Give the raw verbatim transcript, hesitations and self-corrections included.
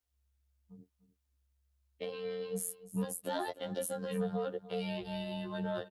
Es, no está empezando a ir mejor. Eh, bueno,